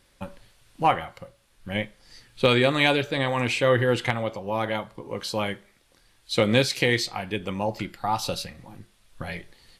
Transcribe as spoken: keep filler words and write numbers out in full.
log output, right? So the only other thing I want to show here is kind of what the log output looks like. So in this case, I did the multi-processing one, right?